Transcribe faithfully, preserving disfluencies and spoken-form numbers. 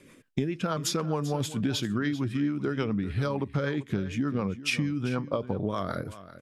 Anytime someone wants to disagree with you, they're going to be hell to pay because you're going to chew them up alive.